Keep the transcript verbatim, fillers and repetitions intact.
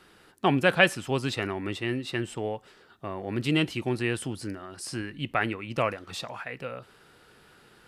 那我们在开始说之前呢，我们先先说，呃，我们今天提供这些数字呢，是一般有一到两个小孩的